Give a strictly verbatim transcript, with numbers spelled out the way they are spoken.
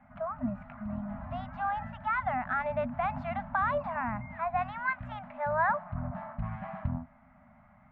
Dawn is coming. They join together on an adventure to find her. Has anyone seen Pillow?